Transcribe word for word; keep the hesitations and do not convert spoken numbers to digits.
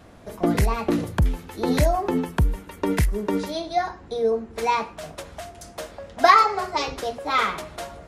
chocolate y un cuchillo y un plato. Vamos a empezar.